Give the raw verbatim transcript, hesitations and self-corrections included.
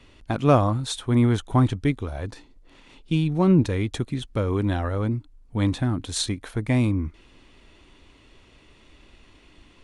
At last, when he was quite a big lad, he one day took his bow and arrow and went out to seek for game.